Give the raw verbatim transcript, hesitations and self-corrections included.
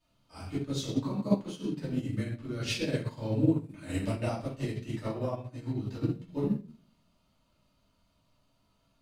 จุดประสงค์ของกองประชุมทนี้เป็นเพื่อแชร์ข้อมูลให้บรรดาประเทศที่เขาว่าให้รู้ถึงผล